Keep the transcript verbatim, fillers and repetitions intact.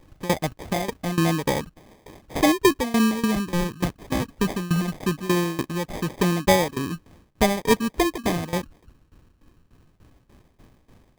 for a Pet Unlimited. Some people may wonder what pet fishing has to do with sustainability, but if you think about it,